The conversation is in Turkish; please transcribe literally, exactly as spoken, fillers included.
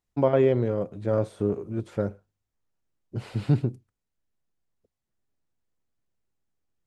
Kaplumbağa yemiyor Cansu lütfen.